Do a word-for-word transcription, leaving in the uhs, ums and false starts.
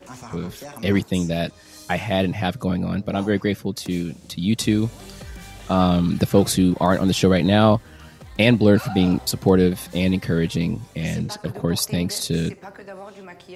with everything that I had and have going on. But I'm very grateful to to you two, um, the folks who aren't on the show right now, and Blurred for being supportive and encouraging. And of course, thanks to